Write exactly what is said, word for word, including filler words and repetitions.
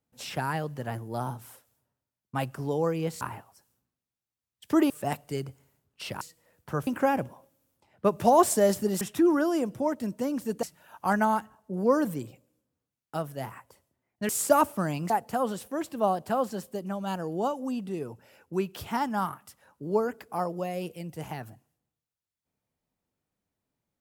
child that I love, my glorious child. It's pretty affected child. Perfect, incredible. But Paul says that there's two really important things that are not worthy of that. There's suffering. That tells us, first of all, it tells us that no matter what we do, we cannot work our way into heaven.